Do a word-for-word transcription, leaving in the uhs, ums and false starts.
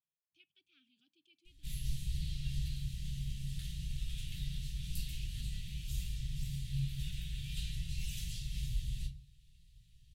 طبق تحقیقاتی که توی